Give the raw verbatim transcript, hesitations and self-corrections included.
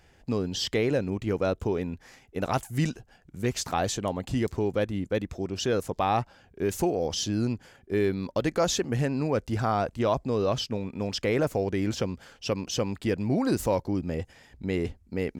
noget en skala nu. De har jo været på en, en ret vild vækstrejse, når man kigger på, hvad de, hvad de producerede for bare øh, få år siden. Øhm, og det gør simpelthen nu, at de har, de har opnået også nogle, nogle skalafordele, som, som, som giver den mulighed for at gå ud med, med, med,